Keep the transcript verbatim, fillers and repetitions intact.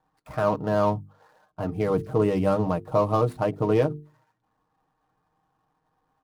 count now. I'm here with Kalia Young, my co-host. Hi, Kalia.